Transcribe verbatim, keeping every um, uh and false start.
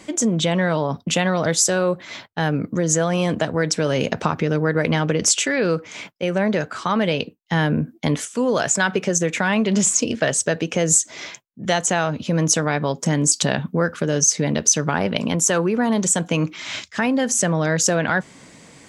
Kids in general, general are so um, resilient. That word's really a popular word right now, but it's true. They learn to accommodate um, and fool us, not because they're trying to deceive us, but because that's how human survival tends to work for those who end up surviving. And so we ran into something kind of similar. So in our